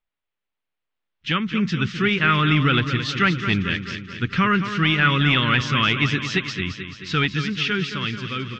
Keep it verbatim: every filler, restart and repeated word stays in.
Jumping to the three-hourly relative strength index, the current three-hourly R S I is at sixty, so it doesn't show signs of over